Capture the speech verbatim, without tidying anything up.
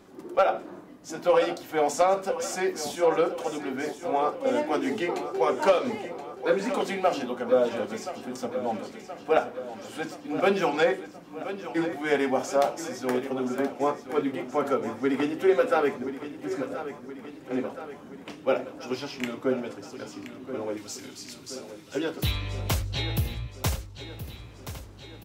Voilà, cet oreiller qui fait enceinte, c'est sur le w w w point coin du geek point com. La musique continue de marcher, donc elle va tout simplement. Voilà, je vous souhaite une bonne journée, et vous pouvez aller voir ça, c'est sur le w w w point coin du geek point com. Vous pouvez les gagner tous les matins avec nous. Allez, voilà, je recherche une co-animatrice. Merci. Vous pouvez l'envoyer vos C V aussi sur le site. À bientôt.